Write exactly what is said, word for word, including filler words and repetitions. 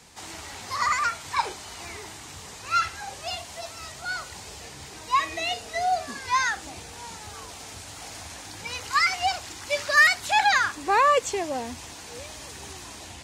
Бачила.